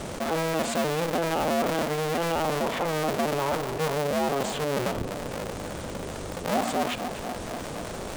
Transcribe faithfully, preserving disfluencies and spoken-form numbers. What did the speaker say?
أن سيدنا ونبينا محمدا عبده ورسوله